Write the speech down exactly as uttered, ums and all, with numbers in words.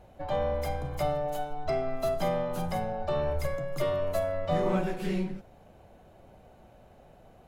You are the king.